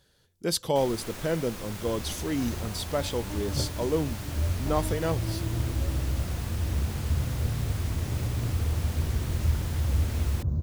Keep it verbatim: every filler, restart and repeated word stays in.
This call is dependent on God's free and special grace alone, nothing else.